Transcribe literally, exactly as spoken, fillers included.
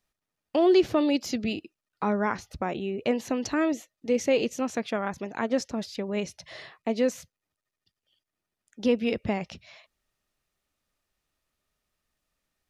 only for me to be harassed by you. And sometimes they say it's not sexual harassment. I just touched your waist. I just gave you a peck.